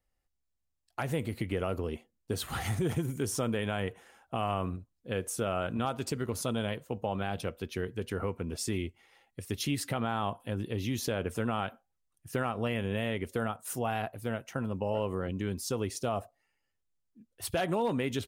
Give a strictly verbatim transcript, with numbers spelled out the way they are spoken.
I think it could get ugly this this Sunday night. Um, it's uh, not the typical Sunday night football matchup that you're that you're hoping to see. If the Chiefs come out, as you said, if they're not if they're not laying an egg, if they're not flat, if they're not turning the ball over and doing silly stuff, Spagnuolo may just